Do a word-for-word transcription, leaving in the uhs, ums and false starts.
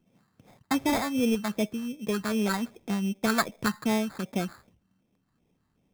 I L M University Global Life and Tawak Pakai Circus.